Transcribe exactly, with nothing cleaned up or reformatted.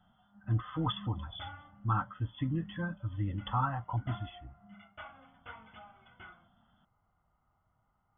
and forcefulness mark the signature of the entire composition.